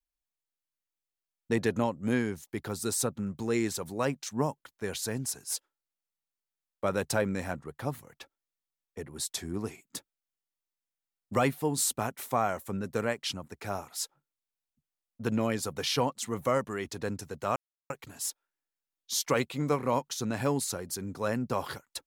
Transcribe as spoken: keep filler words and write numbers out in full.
They did not move because the sudden blaze of light rocked their senses. By the time they had recovered, it was too late. Rifles spat fire from the direction of the cars. The noise of the shots reverberated into the darkness, striking the rocks on the hillsides in Glen Dochart.